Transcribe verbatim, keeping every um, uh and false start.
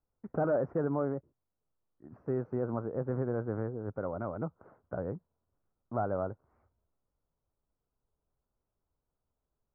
Claro, es que es muy bien. Sí, sí, es, más- es difícil, es difícil, pero bueno, bueno, está bien. Vale, vale.